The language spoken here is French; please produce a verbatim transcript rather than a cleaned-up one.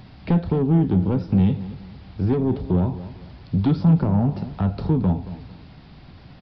quatre rue de Bresnay, zéro trois, deux cent quarante à Treban.